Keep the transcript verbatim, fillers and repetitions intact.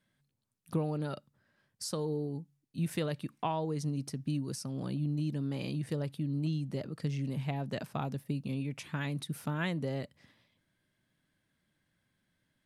growing up. So you feel like you always need to be with someone. You need a man. You feel like you need that because you didn't have that father figure, and you're trying to find that.